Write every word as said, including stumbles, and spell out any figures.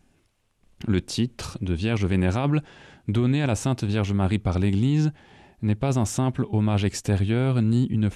Le titre de Vierge vénérable, donné à la Sainte Vierge Marie par l'Église, n'est pas un simple hommage extérieur ni une